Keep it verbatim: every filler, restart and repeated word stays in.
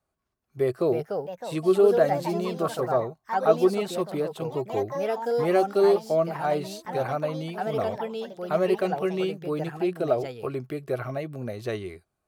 बेखौ जिगुजौ दाइनजि नि दशकआव आगुनि सभियेट संघखौ मिराकल अन आइस देरहानायनि उनाव आमेरिकानफोरनि बयनिख्रुइ गोलाव अलिम्पिक देरहानाय बुंनाय जायो।